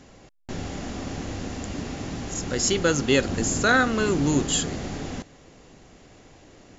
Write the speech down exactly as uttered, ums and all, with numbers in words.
спасибо сбер ты самый лучший